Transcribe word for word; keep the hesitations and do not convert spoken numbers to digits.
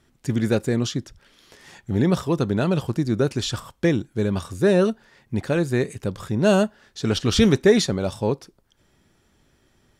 ציוויליזציה אנושית. במילים אחרות, הבינה המלאכותית יודעת לשכפל ולמחזר, נקרא לזה את הבחינה של ה-שלושים ותשע מלאכות,